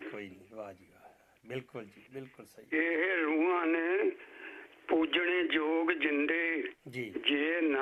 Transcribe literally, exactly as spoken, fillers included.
कोई नहीं, वाह जी वाह, बिल्कुल जी बिल्कुल सही। ये रूहां ने पूजने जोग जिंदे जी जे